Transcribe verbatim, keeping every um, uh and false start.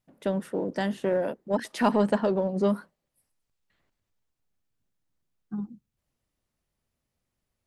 证书，但是我找不到工作。嗯。